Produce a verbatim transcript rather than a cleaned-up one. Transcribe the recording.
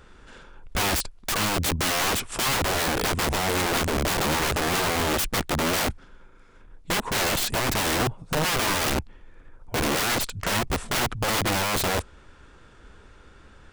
Past trades bars following every value of the battle of the world respectively. You cross into the line, where the last drop of white blood is